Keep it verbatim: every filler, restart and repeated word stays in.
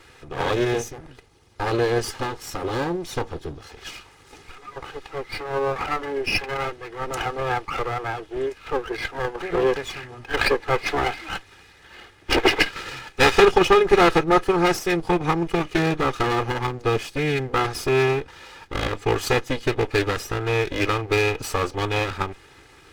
دعای آل اسحاق سلام، صبحتون بخیر. خطاب شما و همه شنوندگان و همه همکاران عزیز، صبح شما بخیر. خطاب شما خیلی خوشحالیم که در خدمتتون هستیم. خب همونطور که در خبرها هم داشتیم، بحث فرصتی که با پیوستن ایران به سازمان هم